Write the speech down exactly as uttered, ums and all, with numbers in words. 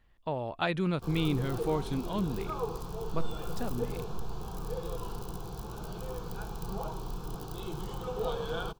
Oh, I do not mean her fortune only, but tell me.